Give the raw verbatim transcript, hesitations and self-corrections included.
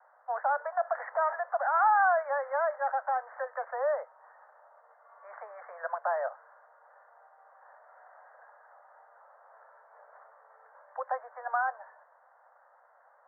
O sabi na pag Scarlett, ay, ay, ay, nakaka-cancel kasi. Easy, easy, lamang tayo. Puta, dito naman.